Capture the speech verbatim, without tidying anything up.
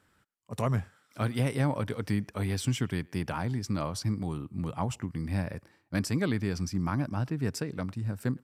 og drømme. Og, ja, ja, og, det, og, det, og jeg synes jo, det, det er dejligt, sådan, også hen mod, mod afslutningen her, at man tænker lidt, at jeg sådan sige, mange, meget af det, vi har talt om, de her fem